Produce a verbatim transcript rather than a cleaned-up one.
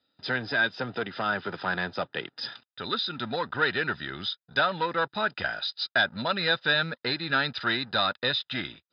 Turns at seven thirty-five with a finance update. To listen to more great interviews, download our podcasts at money f m eight nine three dot s g.